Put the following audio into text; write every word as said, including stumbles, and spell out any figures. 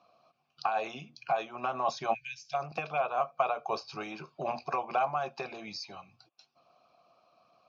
Ahí hay una noción bastante rara para construir un programa de televisión.